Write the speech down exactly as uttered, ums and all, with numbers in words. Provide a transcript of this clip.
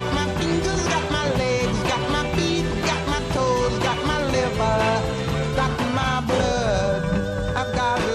My fingers got my legs, got my feet, got my toes, got my liver, got my blood. I've got